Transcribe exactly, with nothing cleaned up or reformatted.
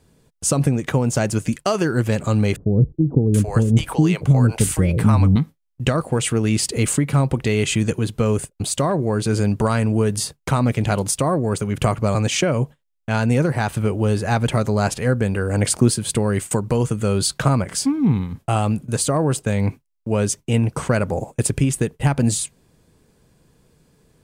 something that coincides with the other event on May fourth, equally important, equally important free comic. Mm-hmm. Dark Horse released a free comic book day issue that was both Star Wars, as in Brian Wood's comic entitled Star Wars that we've talked about on the show, uh, and the other half of it was Avatar: The Last Airbender, an exclusive story for both of those comics. Hmm. Um, the Star Wars thing was incredible. It's a piece that happens